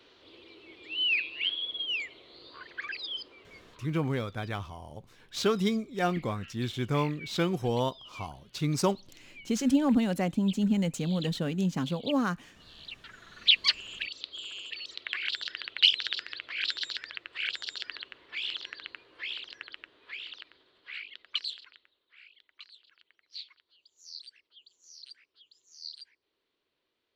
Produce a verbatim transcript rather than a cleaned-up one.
听众朋友大家好，收听央广即时通，生活好轻松。其实听众朋友在听今天的节目的时候一定想说，哇，